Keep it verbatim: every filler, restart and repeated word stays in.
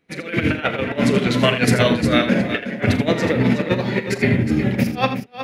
got him in that, but Monza was just funny as hell. So, uh, went to Monza, but Monza got the